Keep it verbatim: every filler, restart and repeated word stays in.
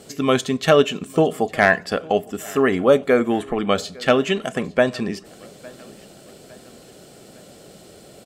He's the most intelligent, thoughtful character of the three. Where Gogol's probably most intelligent, I think Benton is